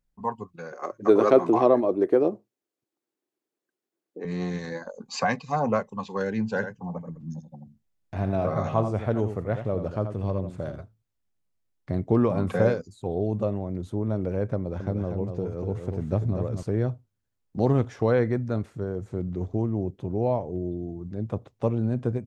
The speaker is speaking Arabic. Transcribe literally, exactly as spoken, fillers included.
برضه ال أنت دخلت أولادنا مع الهرم قبل كده؟ آآ ساعتها لأ، كنا صغيرين ساعتها ما دخلناش ف أنا كان حظي حلو في الرحلة ودخلت الهرم فعلا. كان كله أنفاق ممتاز. صعودا ونزولا لغاية ما دخلنا غرفة غرفة الدفن الرئيسية. مرهق شوية جدا في في الدخول والطلوع، وإن أنت بتضطر إن أنت